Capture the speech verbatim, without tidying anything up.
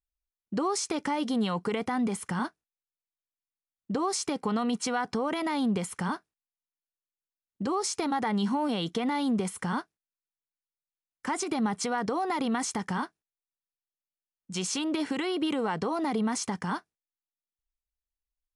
どうして会議に遅れたんですか？どうしてこの道は通れないんですか？どうしてまだ日本へ行けないんですか？火事で街はどうなりましたか？地震で古いビルはどうなりましたか？